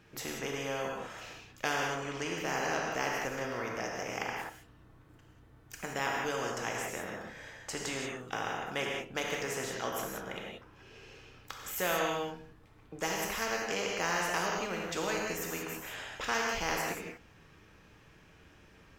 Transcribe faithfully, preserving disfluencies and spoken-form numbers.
YouTube video, um, when you leave that up, that's the memory that they have. And that will entice them to do, uh, make, make a decision ultimately. So that's kind of it, guys. I hope you enjoyed this week's podcast.